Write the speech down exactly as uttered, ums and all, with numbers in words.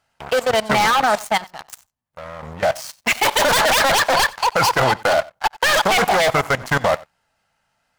Is it a noun or a sentence? Um, yes. Let's go with that. Don't let the author think too much.